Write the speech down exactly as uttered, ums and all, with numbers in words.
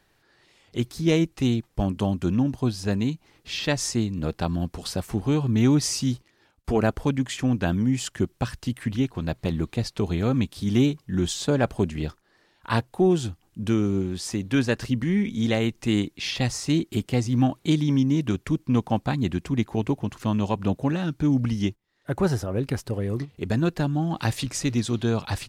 et qui a été pendant de nombreuses années chassé notamment pour sa fourrure, mais aussi pour la production d'un musc particulier qu'on appelle le castoreum et qu'il est le seul à produire. À cause de ces deux attributs, il a été chassé et quasiment éliminé de toutes nos campagnes et de tous les cours d'eau qu'on trouvait en Europe. Donc on l'a un peu oublié. À quoi ça servait le castoreum ? Eh bien notamment à fixer des odeurs, à